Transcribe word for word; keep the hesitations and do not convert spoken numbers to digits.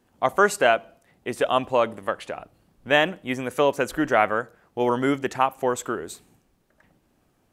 Our first step is to unplug the Werkstatt. Then, using the Phillips head screwdriver, we'll remove the top four screws.